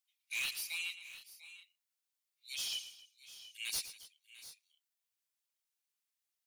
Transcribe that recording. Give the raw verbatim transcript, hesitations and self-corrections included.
عارفين وش نسب